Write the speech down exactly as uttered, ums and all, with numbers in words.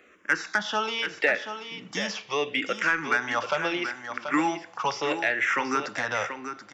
Especially, Especially that this will be a time when your families grow closer and stronger together.